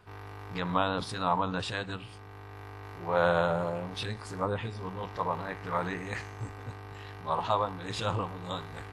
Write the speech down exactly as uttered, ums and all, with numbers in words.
جمعنا نفسنا وعملنا شادر، ومش هنكتب عليه حزب النور طبعا، هنكتب عليه ايه مرحبا بإشهر رمضان يعني.